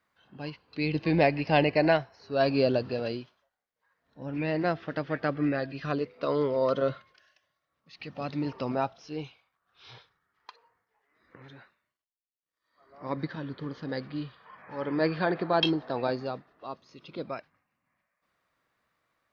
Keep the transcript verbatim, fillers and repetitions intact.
भाई पेड़ पे मैगी खाने का ना स्वैग ही अलग है भाई। और मैं ना फटाफट अब मैगी खा लेता हूँ और उसके बाद मिलता हूँ मैं आपसे। और आप भी खा लो थोड़ा सा मैगी, और मैगी खाने के बाद मिलता हूँ गाइस आप आपसे, ठीक है, बाय।